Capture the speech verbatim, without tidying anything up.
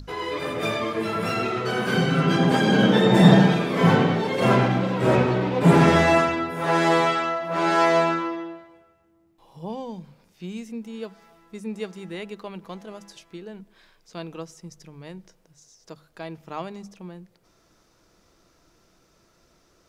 Oh, wie sind die auf, wie sind die auf die Idee gekommen, Kontrabass zu spielen? So ein großes Instrument, das ist doch kein Fraueninstrument.